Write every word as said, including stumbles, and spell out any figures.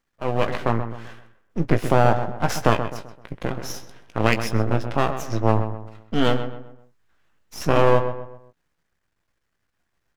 I watched from before I stopped because I like some of those parts as well. Yeah. So